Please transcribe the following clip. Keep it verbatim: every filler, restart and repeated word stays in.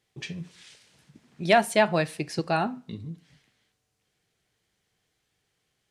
Coaching? Ja, sehr häufig sogar. Mhm.